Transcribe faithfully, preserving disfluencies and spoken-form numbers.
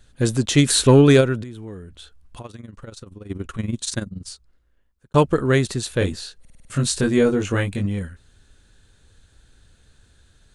As the chief slowly uttered these words, pausing impressively between each sentence, the culprit raised his face, different to the others' rank and years.